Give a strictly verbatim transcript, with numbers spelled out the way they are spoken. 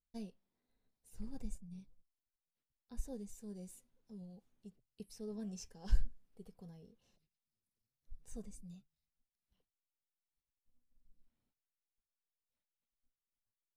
はい。そうですね。あ、そうです、そうです。もう、いエピソードワンにしか出てこない。そうですね。